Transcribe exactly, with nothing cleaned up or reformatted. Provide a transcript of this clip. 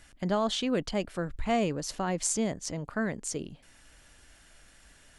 and all she would take for pay was five cents in currency.